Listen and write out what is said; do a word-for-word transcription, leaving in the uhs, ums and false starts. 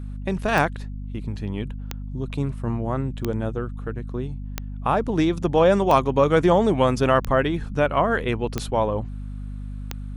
In fact," he continued, looking from one to another critically, "I believe the boy and the Wogglebug are the only ones in our party that are able to swallow."